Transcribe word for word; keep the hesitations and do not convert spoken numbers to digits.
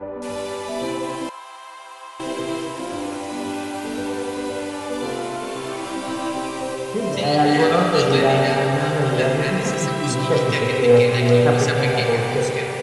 Sí, hay algunos desde la esa se puso que te quede en esa pequeña búsqueda.